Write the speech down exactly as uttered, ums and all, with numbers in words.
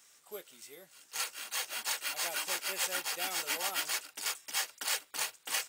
quickies here. I got to take this edge down to the line.